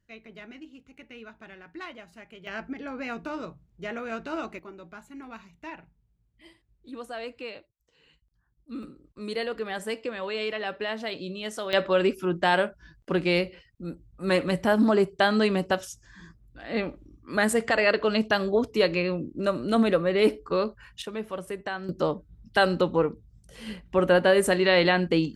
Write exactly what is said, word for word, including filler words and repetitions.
Que, que ya me dijiste que te ibas para la playa, o sea que ya me lo veo todo, ya lo veo todo, que cuando pase no vas a estar. Y vos sabés que, mm, mira lo que me hace, que me voy a ir a la playa y ni eso voy a poder disfrutar porque mm, me, me estás molestando y me estás, eh, me haces cargar con esta angustia que no, no me lo merezco. Yo me esforcé tanto, tanto por, por tratar de salir adelante y,